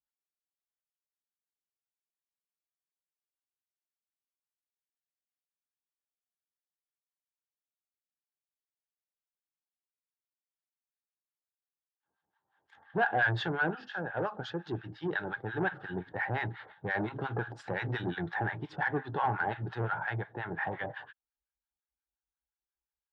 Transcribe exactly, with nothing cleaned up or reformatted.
لأ، عشان ما لوش علاقة ChatGPT أنا باكلمك في الامتحان، يعني أنت وأنت بتستعد للامتحان أكيد في حاجات بتُقع معاك، بتقرا حاجة، بتعمل حاجة.